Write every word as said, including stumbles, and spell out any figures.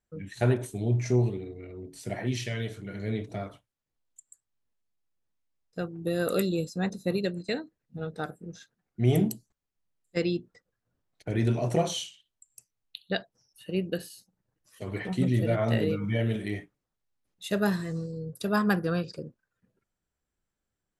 بيخليك في مود شغل، ما تسرحيش يعني في الأغاني بتاعته. طب قول لي، سمعت فريد قبل كده ولا ما تعرفوش؟ مين؟ فريد. فريد الأطرش؟ لا، فريد بس. طب اسمه احكي احمد لي ده فريد عنه، ده تقريبا. بيعمل إيه؟ شبه شبه احمد جمال كده.